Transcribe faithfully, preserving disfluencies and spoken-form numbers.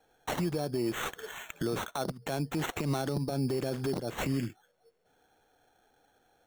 Ciudades. Los habitantes quemaron banderas de Brasil.